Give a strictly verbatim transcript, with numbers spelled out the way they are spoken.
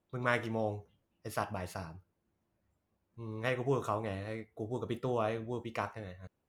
มึงมากี่โมงไอสัตว์บ่ายสามให้กูพูดกับเขาไงให้กูพูดกับพี่ตัวให้กูพูดกับพี่กั๊กไง